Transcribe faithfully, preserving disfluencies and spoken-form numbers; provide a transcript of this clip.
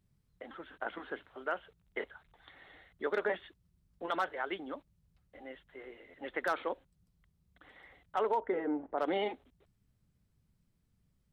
en sus, a sus espaldas ETA. Yo creo que es una más de aliño, en este, en este caso, algo que para mí